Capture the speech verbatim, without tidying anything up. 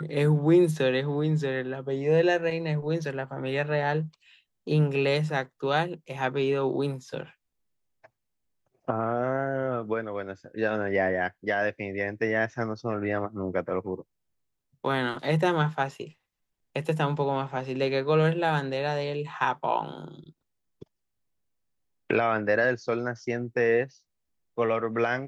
Es Windsor, es Windsor. El apellido de la reina es Windsor. La familia real inglesa actual es apellido Windsor. Ah, bueno, bueno, esa- ya, no, ya, ya, ya, definitivamente ya esa no se me olvida más nunca, te lo juro. Bueno, esta es más fácil. Esta está un poco más fácil. ¿De qué color es la bandera del Japón? La bandera del sol naciente es color blanco